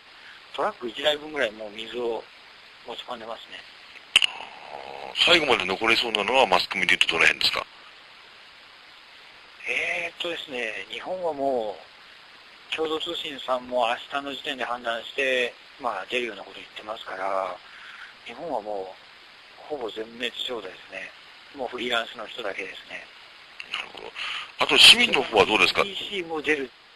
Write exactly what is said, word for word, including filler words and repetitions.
トラックいちだいぶんぐらいもう水を持ち込んでますね。最後まで残れそうなのはマスコミで言うとどの辺ですか？えーっとですね、日本はもう共同通信さんも明日の時点で判断して、まあ、出るようなこと言ってますから、日本はもうほぼ全滅状態ですね。もうフリーランスの人だけですね。なるほど。あと市民の方はどうですか？ピーシー も出る